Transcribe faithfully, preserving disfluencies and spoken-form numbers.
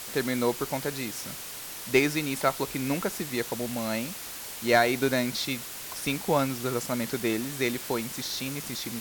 terminou por conta disso. Desde o início ela falou que nunca se via como mãe. E aí durante cinco anos do relacionamento deles, ele foi insistindo, insistindo,